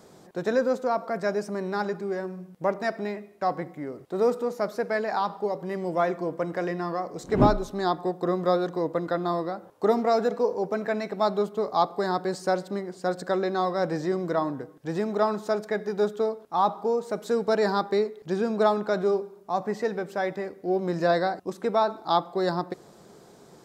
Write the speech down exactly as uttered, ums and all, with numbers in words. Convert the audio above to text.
तो चलिए दोस्तों, आपका ज़्यादा समय ना लेते हुए हम बढ़ते हैं अपने टॉपिक की ओर। तो दोस्तों, सबसे पहले आपको अपने मोबाइल को ओपन कर लेना होगा। उसके बाद उसमें आपको क्रोम ब्राउज़र को ओपन करना होगा। क्रोम ब्राउज़र को ओपन करने के बाद दोस्तों आपको यहाँ पे सर्च में सर्च कर लेना होगा resume ground. Resume ground search करते दोस्तों आपको सबसे ऊपर यहाँ पे रिज्यूम ग्राउंड का जो ऑफिशियल वेबसाइट है वो मिल जाएगा। उसके बाद आपको यहाँ पे